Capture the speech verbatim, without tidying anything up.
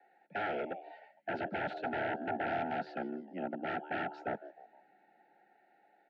paid, as opposed to the, the blindness and, you know, the black box that